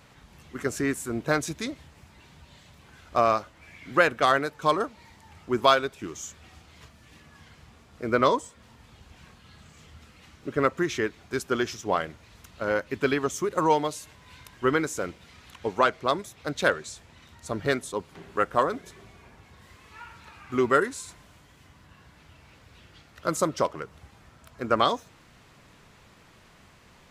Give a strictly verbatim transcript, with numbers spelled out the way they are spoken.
We can see its intensity, uh, red garnet color with violet hues. In the nose, we can appreciate this delicious wine. Uh, it delivers sweet aromas reminiscent of ripe plums and cherries, some hints of red currant, blueberries, and some chocolate. In the mouth,